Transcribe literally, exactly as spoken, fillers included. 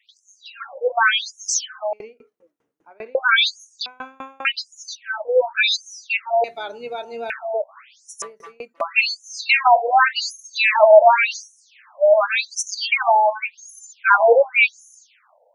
അവര് പറഞ്ഞു പറഞ്ഞു പറഞ്ഞു